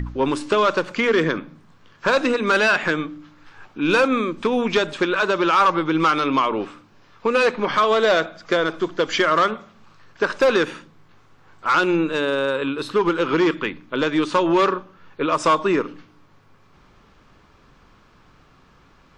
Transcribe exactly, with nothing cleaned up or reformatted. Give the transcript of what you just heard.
ومستوى تفكيرهم. هذه الملاحم لم توجد في الأدب العربي بالمعنى المعروف. هنالك محاولات كانت تكتب شعرا تختلف عن الأسلوب الإغريقي الذي يصور الأساطير.